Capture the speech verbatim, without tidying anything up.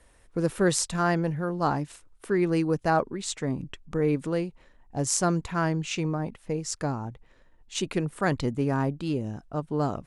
For the first time in her life, freely without restraint, bravely, as sometime she might face God, she confronted the idea of love.